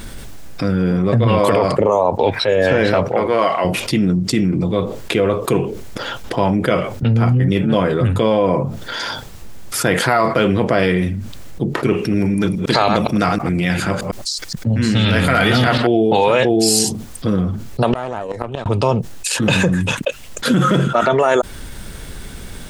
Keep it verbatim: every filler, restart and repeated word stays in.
เออแล้วก็กรอบกรอบโอเคใช่ครับแล้วก็เอาจิ้มน้ำจิ้มแล้วก็เคี้ยวแล้วกรุบพร้อมกับผักนิดหน่อยแล้วก็ใส่ข้าวเติมเข้าไปกรุบกรุบหนึ่งหนึ่งน้ำน้ำอย่างเงี้ยครับในขณะที่ชาบูชาบูเออน้ำลายไหลครับเนี่ยคุณต้นตัดน้ำลายไหล